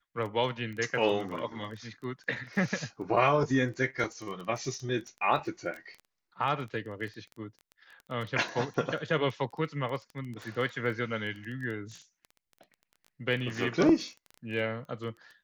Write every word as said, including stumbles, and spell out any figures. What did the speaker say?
Oder Wow, die Entdeckerzone Oh war mein auch immer richtig gut. Wow, die Entdeckerzone. Was ist mit Art Attack? Art Attack war richtig gut. Ähm, ich habe vor, ich, ich hab aber vor kurzem herausgefunden, dass die deutsche Version eine Lüge ist. Benny Weber. Wirklich? Ja, also